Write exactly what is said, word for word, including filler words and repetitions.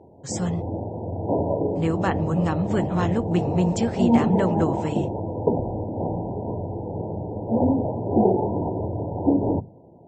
Xuân. Nếu bạn muốn ngắm vườn hoa lúc bình minh trước khi đám đông đổ về,